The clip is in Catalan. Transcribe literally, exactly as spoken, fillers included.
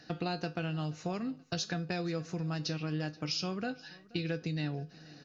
La plata per anar al forn, escampeu-hi el formatge ratllat per sobre i gratineu-ho.